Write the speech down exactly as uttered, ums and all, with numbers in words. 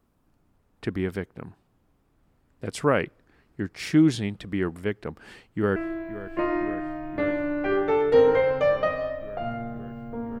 to be a victim. That's right. You're choosing to be a victim. You are, you are, you are, you are, you are, you are, you are, you are, you are.